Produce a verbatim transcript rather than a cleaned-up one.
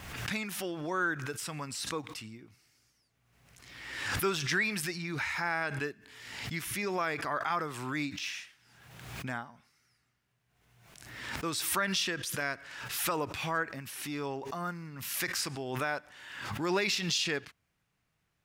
painful word that someone spoke to you. Those dreams that you had that you feel like are out of reach now. Those friendships that fell apart and feel unfixable. That relationship